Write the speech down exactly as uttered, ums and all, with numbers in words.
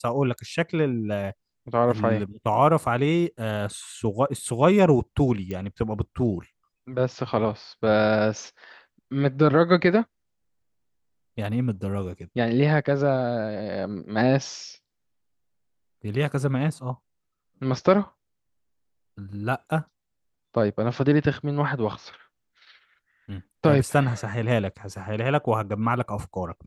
هقول لك الشكل ال- متعرف عليه. المتعارف عليه، آه، الصغ- الصغير والطولي، يعني بتبقى بالطول. بس خلاص بس. متدرجة كده. يعني ايه متدرجة كده؟ يعني ليها كذا مقاس. دي ليها كذا مقاس، اه. المسطرة. لا. طيب أنا فاضلي تخمين واحد وأخسر. مم. طب طيب. استنى، هسهلها لك هسهلها لك وهجمع لك افكارك.